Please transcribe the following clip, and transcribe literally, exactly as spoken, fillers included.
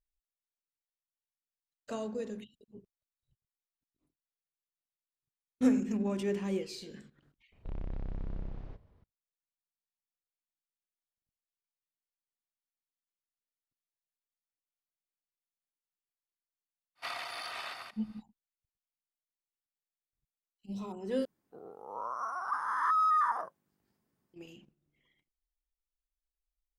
高贵的皮肤，我觉得他也是。挺好的，就是咪。